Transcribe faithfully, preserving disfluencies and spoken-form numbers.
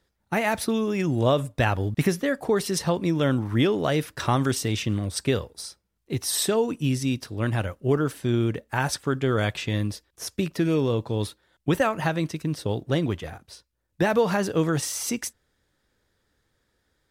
I absolutely love Babbel because their courses help me learn real-life conversational skills. It's so easy to learn how to order food, ask for directions, speak to the locals without having to consult language apps. Babbel has over six